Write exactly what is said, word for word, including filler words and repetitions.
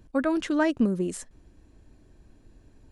Or don't you like movies?